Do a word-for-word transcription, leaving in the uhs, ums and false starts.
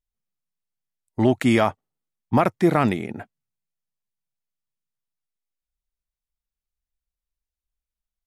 Lukija Martti Ranin.